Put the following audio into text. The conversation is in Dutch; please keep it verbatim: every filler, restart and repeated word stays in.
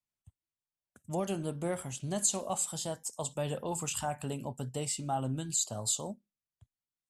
Worden de burgers net zo afgezet als bij de overschakeling op het decimale muntstelsel?